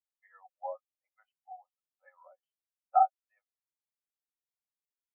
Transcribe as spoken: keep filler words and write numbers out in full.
Shakespeare was English poet and playwright that lived